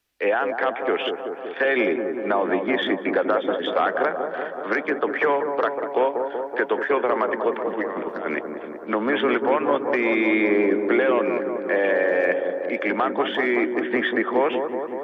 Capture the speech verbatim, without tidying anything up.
Εάν κάποιος θέλει να οδηγήσει την κατάσταση στα άκρα, βρήκε το πιο πρακτικό και το πιο δραματικό τρόπο για να το κάνει. Νομίζω λοιπόν ότι πλέον ε, η κλιμάκωση δυστυχώς